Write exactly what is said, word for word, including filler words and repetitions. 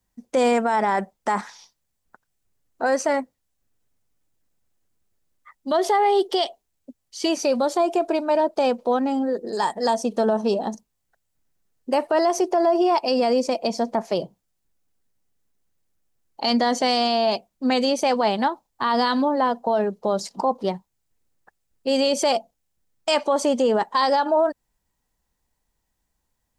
Te barata. O sea, vos sabéis que, sí, sí, vos sabéis que primero te ponen la, la citología. Después la citología, ella dice, eso está feo. Entonces me dice, bueno, hagamos la colposcopia. Y dice, es positiva, hagamos